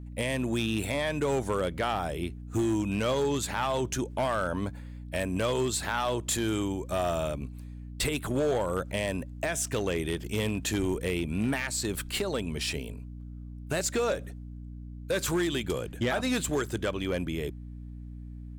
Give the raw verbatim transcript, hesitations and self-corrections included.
and we hand over a guy who knows how to arm and knows how to um, take war and escalate it into a massive killing machine. That's good. That's really good. Yeah. I think it's worth the W N B A.